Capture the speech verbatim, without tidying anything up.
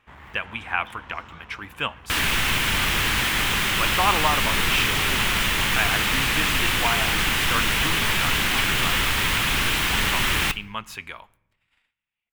that we have for documentary films. So I thought a lot about the show. I, I revisited why I started doing the documentary about fifteen months ago.